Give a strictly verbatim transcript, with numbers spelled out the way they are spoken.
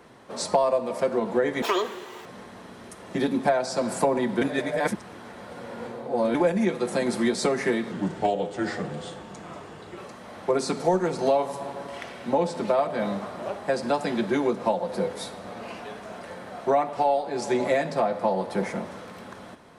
spot on the federal gravy train. He didn't pass some phony bill. Did he have well, do any of the things we associate with politicians. What his supporters love most about him has nothing to do with politics. Ron Paul is the anti-politician.